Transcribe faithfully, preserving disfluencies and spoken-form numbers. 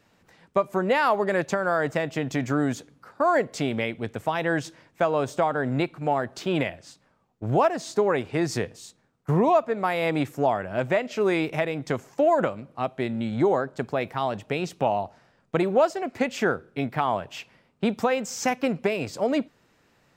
But for now, we're going to turn our attention to Drew's current teammate with the Fighters, fellow starter Nick Martinez. What a story his is. Grew up in Miami, Florida, eventually heading to Fordham up in New York to play college baseball. But he wasn't a pitcher in college. He played second base, only